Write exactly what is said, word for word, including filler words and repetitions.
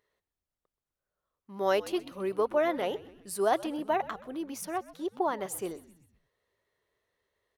মই ঠিক ধৰিব পৰা নাই যোৱা তিনিবাৰ আপুনি বিচৰা কি পোৱা নাছিল।